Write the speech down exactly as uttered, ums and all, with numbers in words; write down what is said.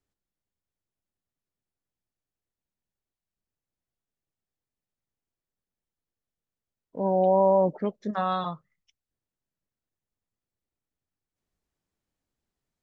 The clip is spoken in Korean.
어, 그렇구나.